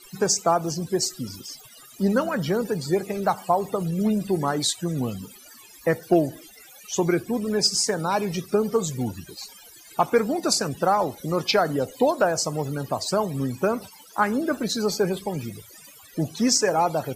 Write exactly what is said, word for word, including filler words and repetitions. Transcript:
testadas em pesquisas. E não adianta dizer que ainda falta muito mais que um ano. É pouco, sobretudo nesse cenário de tantas dúvidas. A pergunta central que nortearia toda essa movimentação, no entanto, ainda precisa ser respondida. O que será da reforma?